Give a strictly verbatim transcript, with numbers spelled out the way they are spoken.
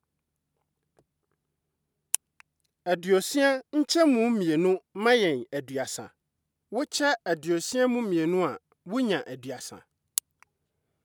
Aduosia nkyɛmu mmienu ma yɛn aduasa. Wokyɛ aduosia mu mmienu a, wonya aduasa.